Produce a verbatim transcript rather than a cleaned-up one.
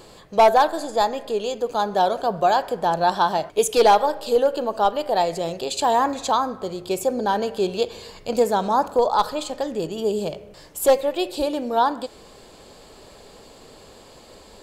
बाजार को सजाने के लिए दुकानदारों का बड़ा किरदार रहा है। इसके अलावा खेलों के मुकाबले कराए जाएंगे। शायान शान तरीके से मनाने के लिए इंतजामात को आखिरी शक्ल दे दी गई है। सेक्रेटरी खेल इमरान